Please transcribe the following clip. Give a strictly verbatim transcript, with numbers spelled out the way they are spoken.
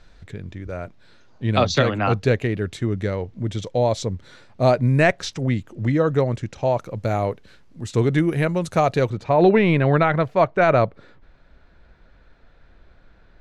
I couldn't do that. You know, oh, certainly not. A decade or two ago, which is awesome. Uh, next week, we are going to talk about, we're still going to do Hambone's Cocktail because it's Halloween and we're not going to fuck that up.